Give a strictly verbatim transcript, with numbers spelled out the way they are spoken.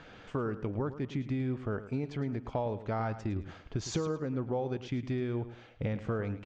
for the work that you do, for answering the call of God to, to serve in the role that you do, and for